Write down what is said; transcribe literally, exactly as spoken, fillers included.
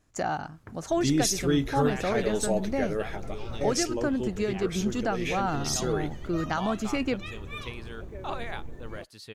자, 뭐 서울시까지 좀 포함해서 이랬었는데 어제부터는 드디어 이제 민주당과 어, 그 나머지 세 개